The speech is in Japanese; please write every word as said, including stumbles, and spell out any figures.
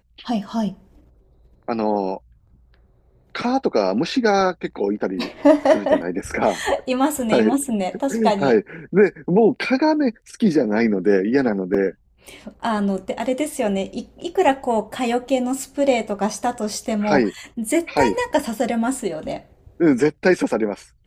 はいはい。あの、蚊とか虫が結構いたりするじゃないですか。いますね、いはい。ますね。確かに。はい。で、もう蚊がね、好きじゃないので、嫌なので、あの、で、あれですよね。い、いくらこう、蚊よけのスプレーとかしたとしても、はい。絶はい。対なんか刺されますよね。うん、絶対刺されます。